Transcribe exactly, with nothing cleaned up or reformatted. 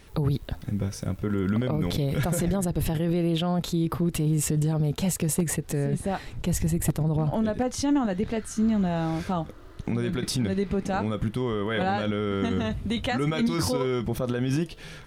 Oui. Et bah, c'est un peu le, le même okay. nom. Ok, Attends, c'est bien, ça peut faire rêver les gens qui écoutent et se dire mais qu'est-ce que c'est que cette, c'est ça. Qu'est-ce que c'est que cet endroit. On n'a pas de chien mais on a des platines, on a enfin. On a des platines, on a des potas, on a plutôt euh, ouais, voilà. on a le, des casques, le matos euh, pour faire de la musique.